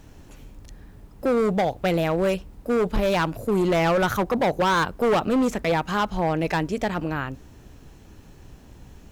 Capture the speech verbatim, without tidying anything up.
กูบอกไปแล้วเว้ยกูพยายามคุยแล้วแล้วเขาก็บอกว่ากูอะไม่มีศักยภาพพอในการที่จะทำงาน